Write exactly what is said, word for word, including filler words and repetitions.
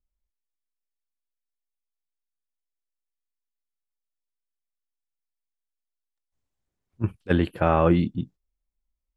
Mm, delicado y, y-